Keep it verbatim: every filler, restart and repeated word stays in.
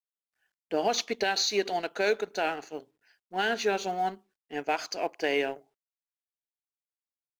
De hospita siet oan 'e keukentafel, moarnsjas oan en wachtte op Theo.